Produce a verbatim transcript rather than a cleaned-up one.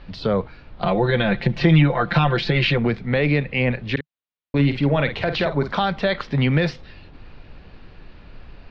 So uh, we're going to continue our conversation with Megan and Jerry. If you want to catch up with context and you missed